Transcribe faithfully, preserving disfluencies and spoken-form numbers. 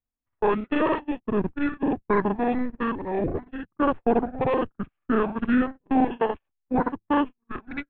Fallado, te pido perdón de la única forma que se abriendo las puertas de mi